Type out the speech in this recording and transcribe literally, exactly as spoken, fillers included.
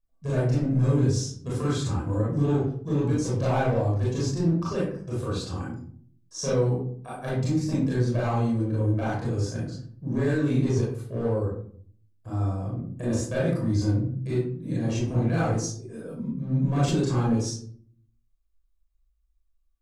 that I didn't notice the first time, or little little bits of dialogue that just didn't click the first time. So I, I do think there's value in going back to those things. Rarely is it for um, an aesthetic reason. It, you know, as you pointed out, it's uh, much of the time it's